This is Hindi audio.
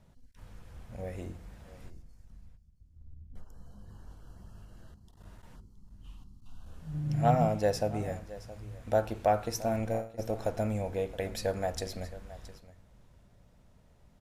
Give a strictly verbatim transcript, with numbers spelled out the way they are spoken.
वही। हाँ जैसा भी है। बाकी पाकिस्तान का तो ख़त्म ही हो गया एक टाइप से अब मैचेस में।